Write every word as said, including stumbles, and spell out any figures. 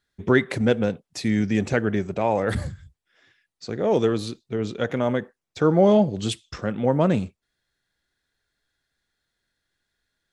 break commitment to the integrity of the dollar. It's like, oh, there's there's economic turmoil. We'll just print more money.